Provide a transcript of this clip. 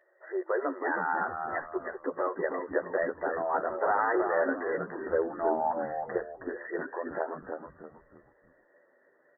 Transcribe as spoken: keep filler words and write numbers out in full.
Sì, quello mi ha, mi ha stupito, però ovviamente aspettano Adam Driver, che è uno che, che si racconta